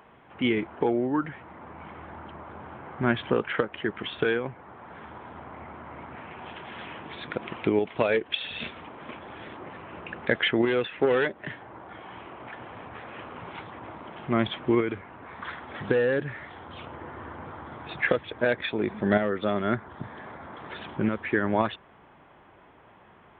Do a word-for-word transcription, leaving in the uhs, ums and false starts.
D eight forward. Nice little truck here for sale. It's got the dual pipes. Extra wheels for it. Nice wood bed. This truck's actually from Arizona. It's been up here in Washington.